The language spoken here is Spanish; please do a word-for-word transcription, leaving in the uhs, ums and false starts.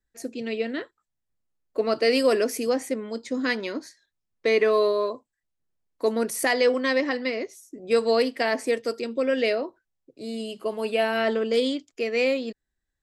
Shingeki no Yona. Como te digo, lo sigo hace muchos años, pero como sale una vez al mes, yo voy cada cierto tiempo lo leo y como ya lo leí, quedé y